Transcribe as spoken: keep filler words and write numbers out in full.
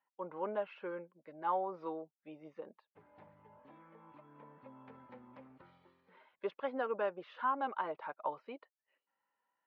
und wunderschön, genau so, wie sie sind. Wir sprechen darüber, wie Scham im Alltag aussieht,